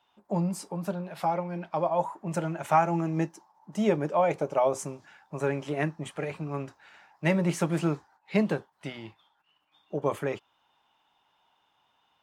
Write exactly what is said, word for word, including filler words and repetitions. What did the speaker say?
uns, unseren Erfahrungen, aber auch unseren Erfahrungen mit dir, mit euch da draußen, unseren Klienten sprechen und nehmen dich so ein bisschen hinter die Oberfläche.